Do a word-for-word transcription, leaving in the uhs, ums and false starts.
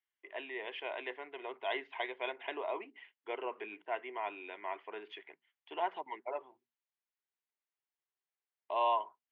قال لي يا باشا، قال لي يا فندم لو انت عايز حاجه فعلا حلوه قوي جرب البتاع دي مع ال مع الفرايد تشيكن. قلت له هاتها اما نجربها. اه.